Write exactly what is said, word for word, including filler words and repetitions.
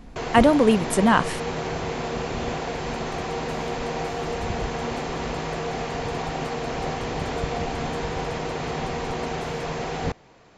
I don't believe it's enough.